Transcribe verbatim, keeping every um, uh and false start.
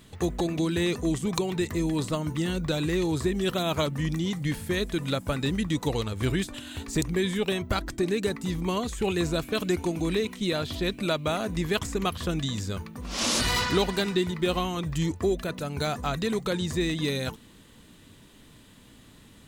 Aux Congolais, aux Ougandais et aux Zambiens d'aller aux Émirats arabes unis du fait de la pandémie du coronavirus. Cette mesure impacte négativement sur les affaires des Congolais qui achètent là-bas diverses marchandises. L'organe délibérant du Haut-Katanga a délocalisé hier